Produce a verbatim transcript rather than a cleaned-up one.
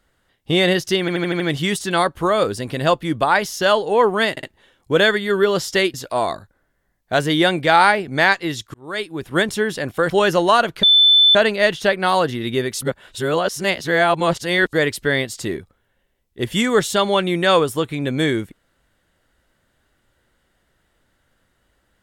He and his team in Houston are pros and can help you buy, sell, or rent whatever your real estates are. As a young guy, Matt is great with renters and first employs a lot of cutting-edge technology to give great experience too. If you or someone you know is looking to move,